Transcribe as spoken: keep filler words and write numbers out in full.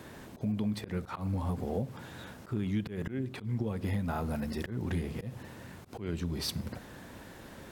공동체를 강화하고 그 유대를 견고하게 해 나아가는지를 우리에게 보여주고 있습니다.